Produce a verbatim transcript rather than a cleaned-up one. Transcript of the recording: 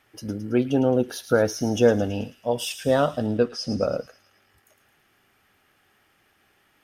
to the regional express in Germany, Austria and Luxembourg.